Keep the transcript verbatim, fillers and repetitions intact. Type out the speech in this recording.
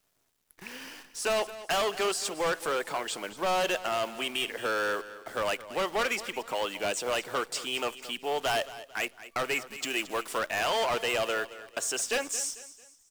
So Elle goes to work for Congresswoman Rudd. Um, we meet her, her like, what, what are these people called, you guys? They're like her team of people that, I, are they, do they work for Elle? Are they other assistants?